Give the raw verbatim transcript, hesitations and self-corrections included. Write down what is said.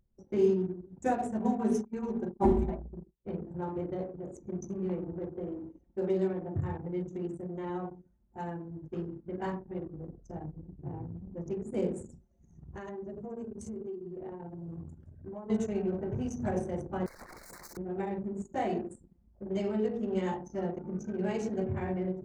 the drugs have always fueled the conflict in Colombia that, that's continuing with the guerrilla and the paramilitaries, and now um, the, the backroom that, um, um, that exists. And according to the um, monitoring of the peace process by the American states, they were looking at uh, the continuation of the paramilitary